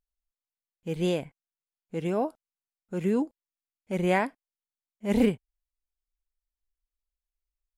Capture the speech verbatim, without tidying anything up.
ре, рё, рю, ря, р.